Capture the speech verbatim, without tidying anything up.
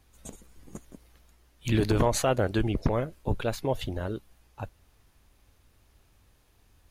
Il le devança d'un demi-point au classement final, à